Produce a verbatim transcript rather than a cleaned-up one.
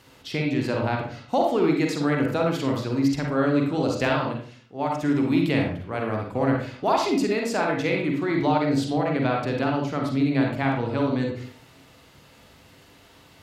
changes that'll happen. Hopefully we get some rain or thunderstorms to at least temporarily cool us down and walk through the weekend right around the corner. Washington Insider Jamie Dupree blogging this morning about uh, Donald Trump's meeting on Capitol Hill amid